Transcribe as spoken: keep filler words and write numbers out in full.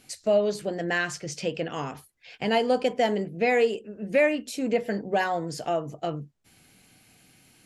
exposed when the mask is taken off. And I look at them in very, very two different realms of, of